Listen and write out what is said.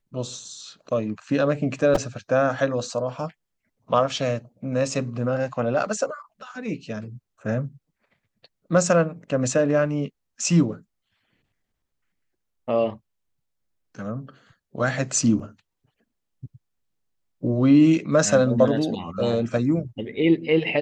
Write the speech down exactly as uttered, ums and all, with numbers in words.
بص طيب، في اماكن كتير انا سافرتها حلوه الصراحه. ما اعرفش هتناسب دماغك ولا لا، بس انا هوضح عليك يعني، فاهم؟ مثلا كمثال يعني سيوه. اه. تمام. واحد سيوه. انا ومثلا اول مره برضو اسمع آه، عنها. الفيوم. طب ايه ال- ايه